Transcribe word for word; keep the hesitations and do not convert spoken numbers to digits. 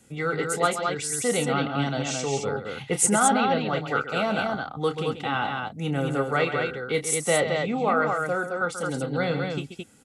You're, it's like you're sitting on Anna's shoulder. It's not even like you're Anna looking at, you know, the writer. It's that you are a third person in the room. He,